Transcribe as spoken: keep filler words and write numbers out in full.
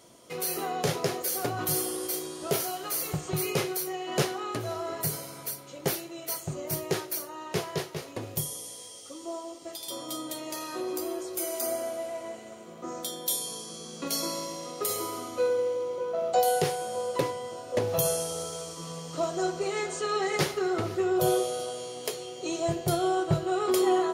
Cuando pienso en tu cruz y en todo lo que